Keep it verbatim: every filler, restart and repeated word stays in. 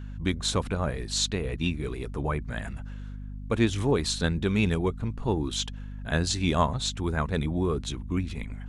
Big soft eyes stared eagerly at the white man, but his voice and demeanor were composed as he asked without any words of greeting.